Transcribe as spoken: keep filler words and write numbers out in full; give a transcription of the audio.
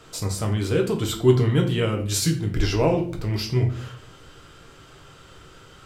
На самом деле из-за этого, то есть в какой-то момент я действительно переживал, потому что, ну,